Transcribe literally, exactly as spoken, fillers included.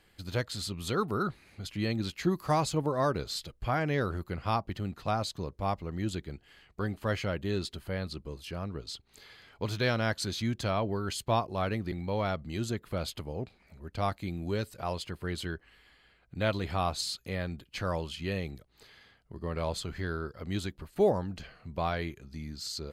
To the Texas Observer, Mister Yang is a true crossover artist, a pioneer who can hop between classical and popular music and bring fresh ideas to fans of both genres. Well, today on Access Utah, we're spotlighting the Moab Music Festival. We're talking with Alistair Fraser, Natalie Haas, and Charles Yang. We're going to also hear a music performed by these uh,